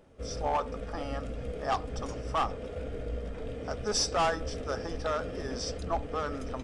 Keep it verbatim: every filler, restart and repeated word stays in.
Slide the pan out to the front. At this stage the heater is not burning completely.